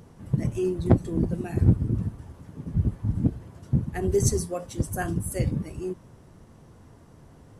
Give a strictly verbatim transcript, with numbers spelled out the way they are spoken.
The angel told the man. And this is what your son said. The angel